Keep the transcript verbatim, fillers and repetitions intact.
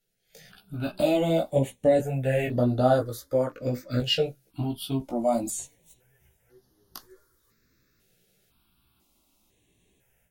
The area of present-day Bandai was part of ancient Mutsu province.